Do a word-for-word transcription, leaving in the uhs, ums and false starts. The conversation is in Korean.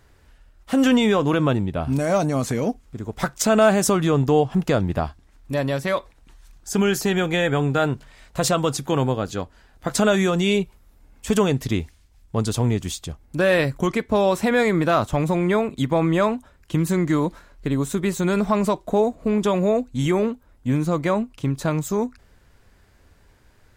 한준희 위원 오랜만입니다. 네, 안녕하세요. 그리고 박찬하 해설위원도 함께합니다. 네, 안녕하세요. 스물세 명의 명단 다시 한번 짚고 넘어가죠. 박찬하 위원이 최종 엔트리 먼저 정리해 주시죠. 네, 골키퍼 세 명입니다. 정성용, 이범영, 김승규, 그리고 수비수는 황석호, 홍정호, 이용, 윤석영, 김창수,